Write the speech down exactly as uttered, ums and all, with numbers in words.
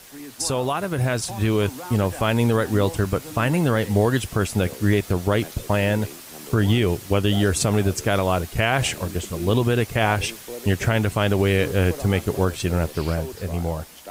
So a lot of it has to do with, you know, finding the right realtor, but finding the right mortgage person that create the right plan for you, whether you're somebody that's got a lot of cash or just a little bit of cash, and you're trying to find a way uh, to make it work so you don't have to rent anymore.